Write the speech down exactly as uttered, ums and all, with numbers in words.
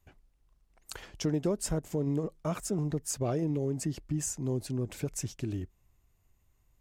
Johnny Dodds hat von achtzehnhundertzweiundneunzig bis neunzehnhundertvierzig gelebt.